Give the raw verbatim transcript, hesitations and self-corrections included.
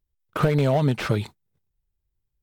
craniometry.